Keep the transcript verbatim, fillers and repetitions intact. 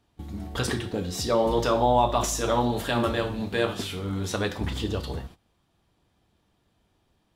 Presque toute ma vie. Si en enterrement, à part si c'est vraiment mon frère, ma mère ou mon père, je... ça va être compliqué d'y retourner.